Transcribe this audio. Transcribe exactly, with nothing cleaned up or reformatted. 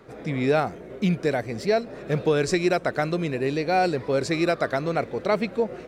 Actividad interagencial en poder seguir atacando minería ilegal, en poder seguir atacando narcotráfico